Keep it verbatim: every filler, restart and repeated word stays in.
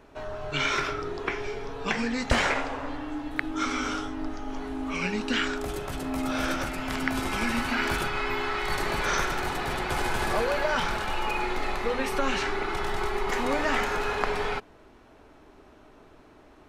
Abuelita. Abuelita. Abuelita. Abuela. ¿Dónde estás? Abuela.